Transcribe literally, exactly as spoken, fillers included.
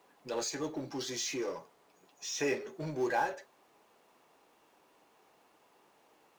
de la seva composició, sent un borat